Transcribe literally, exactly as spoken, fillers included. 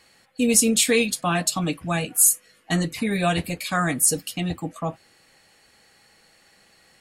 He was intrigued by atomic weights and the periodic occurrence of chemical properties.